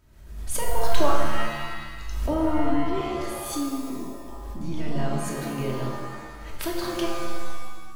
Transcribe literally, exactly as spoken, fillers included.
C'est pour toi. Oh, merci, dit Lola en souriant. Votre gâteau.